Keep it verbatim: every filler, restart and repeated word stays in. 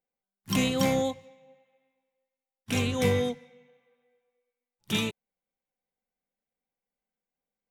Kiu Kiu